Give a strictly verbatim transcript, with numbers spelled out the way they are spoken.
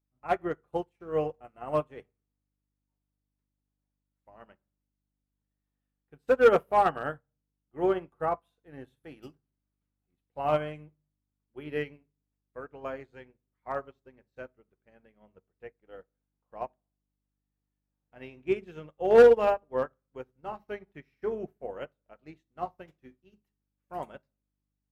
agricultural analogy. Farming. Consider a farmer growing crops in his field. He's plowing, weeding, fertilizing, harvesting, et cetera, depending on the particular crop. And he engages in all that work with nothing to show for it, at least nothing to eat from it,